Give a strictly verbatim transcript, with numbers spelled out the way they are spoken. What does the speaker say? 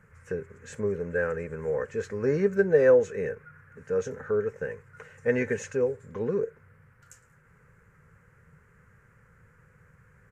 to smooth them down even more. Just leave the nails in. It doesn't hurt a thing. And you can still glue it.